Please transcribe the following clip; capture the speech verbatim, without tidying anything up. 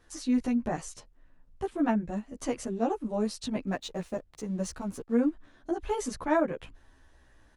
as you think best. But remember, it takes a lot of voice to make much effort in this concert room, and the place is crowded.